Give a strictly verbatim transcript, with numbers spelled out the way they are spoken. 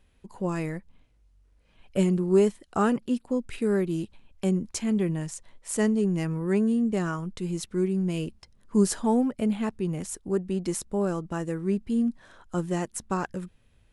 choir, and with unequal purity and tenderness sending them ringing down to his brooding mate, whose home and happiness would be despoiled by the reaping of that spot of